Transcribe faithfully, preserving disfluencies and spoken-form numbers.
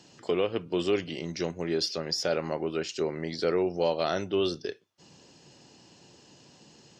کلاه بزرگی این جمهوری اسلامی سر ما گذاشته و میگذاره و واقعا دزده.